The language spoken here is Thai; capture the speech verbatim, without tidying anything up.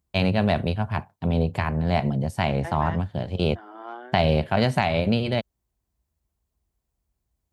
แกงนี่ก็แบบมีข้าวผัดอเมริกันนั่นแหละเหมือนจะใส่ใช่ไหมซอสมะเขือเทศอ๋อใส่เขาจะใส่นี่ด้วย